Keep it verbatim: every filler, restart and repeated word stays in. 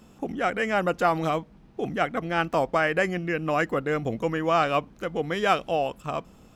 ผมอยากได้งานประจำครับผมอยากทำงานต่อไปได้เงินเดือนน้อยกว่าเดิมผมก็ไม่ว่าครับแต่ผมไม่อยากออกครับ